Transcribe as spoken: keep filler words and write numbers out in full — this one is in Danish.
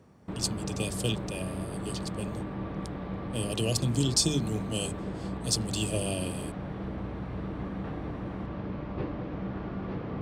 ligesom i det der felt, der er virkelig spændende. Øh, og det er også en vild tid nu med, altså med de her...